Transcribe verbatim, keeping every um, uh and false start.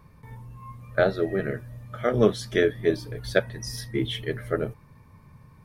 As a winner, Carlos gave his acceptance speech in front of